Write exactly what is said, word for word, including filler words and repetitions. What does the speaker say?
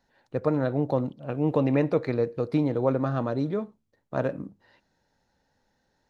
Le ponen algún, con- algún condimento que le, lo tiñe, lo vuelve más amarillo. Para-